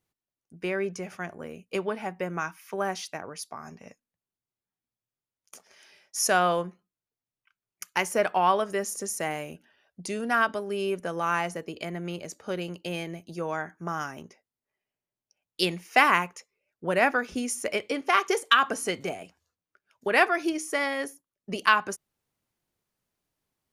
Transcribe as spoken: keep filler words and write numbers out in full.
very differently. It would have been my flesh that responded. So I said all of this to say, do not believe the lies that the enemy is putting in your mind. In fact, whatever he said, in fact, it's opposite day. Whatever he says, the opposite.